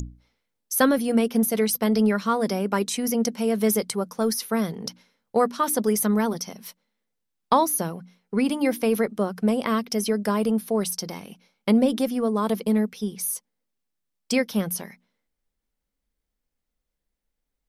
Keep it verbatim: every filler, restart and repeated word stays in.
Some of you may consider spending your holiday by choosing to pay a visit to a close friend, or possibly some relative. Also, reading your favorite book may act as your guiding force today and may give you a lot of inner peace. Dear Cancer,